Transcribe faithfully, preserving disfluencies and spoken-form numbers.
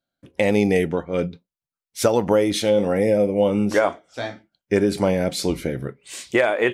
any neighborhood celebration or any other ones. Yeah, same. It is my absolute favorite. Yeah, it